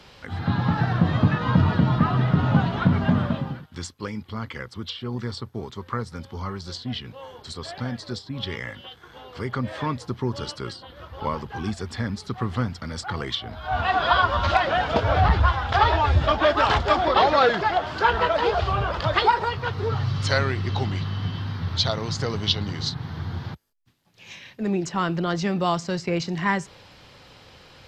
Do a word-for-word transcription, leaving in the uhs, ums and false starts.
Displaying placards which show their support for President Buhari's decision to suspend the C J N, they confront the protesters while the police attempts to prevent an escalation. Terry Ikumi, Channels Television News. In the meantime, the Nigerian Bar Association has